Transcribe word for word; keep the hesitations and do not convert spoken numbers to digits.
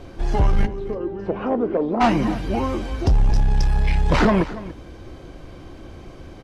So how does a lion become